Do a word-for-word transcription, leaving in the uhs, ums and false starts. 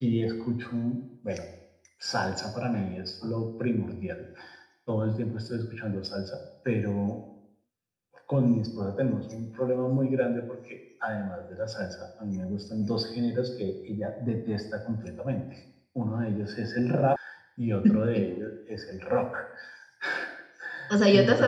y escucho, bueno, salsa para mí es lo primordial. Todo el tiempo estoy escuchando salsa, pero con mi esposa tenemos un problema muy grande porque además de la salsa, a mí me gustan dos géneros que ella detesta completamente. Uno de ellos es el rap y otro de ellos es el rock. O sea, yo te acepto